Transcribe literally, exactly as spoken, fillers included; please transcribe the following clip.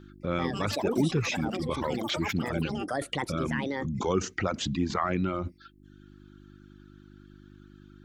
äh, was der Unterschied überhaupt zwischen einem Golfplatzdesigner, ähm, Golfplatzdesigner